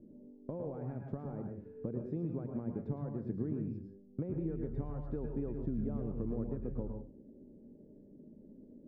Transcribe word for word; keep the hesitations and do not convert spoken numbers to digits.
Oh, I have tried, but it seems like my guitar disagrees. Maybe your guitar still feels too young for more difficult...